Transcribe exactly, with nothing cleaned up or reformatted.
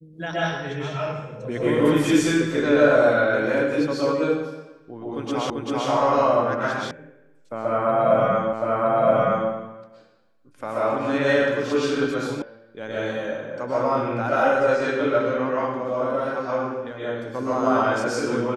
لا مش عارفه، طب بيكون في ايه؟ ست كده اللي هي بتلبس ابيض، وبيكون ويكون شعرها ويكون شعرها منعش. ف ف فالمفروض ان فالمفروض إن هي هي تخش تخش تلبس. المسموم. يعني يعني طبعا طبعا انت انت عارف عارف بقى زي زي ما بيقول لك الرعب، فهو يحاول يعني يعني تطلع تطلع الناس الناس اللي اللي جوه